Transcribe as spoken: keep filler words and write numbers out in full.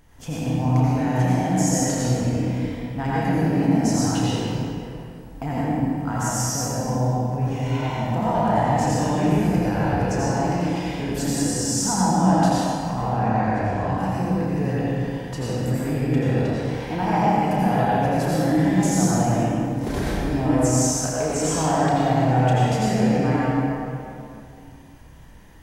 came walking back in and said to me, "Now you're going to be in this, aren't you?" And I said, "Well, we hadn't thought of that." He said, "Well, you think about it, because I think it was just somewhat autobiographical. I think it would be good to, for you to do it." And I had to think about it, because when you're in something, you know, it's, it's hard to have an objectivity.